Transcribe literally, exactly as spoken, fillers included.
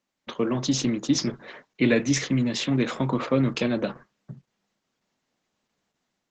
contre l'antisémitisme et la discrimination des francophones au Canada.